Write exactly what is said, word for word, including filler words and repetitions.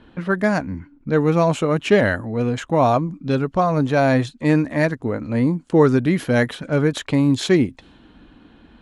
had forgotten there was also a chair with a squab that apologized inadequately for the defects of its cane seat.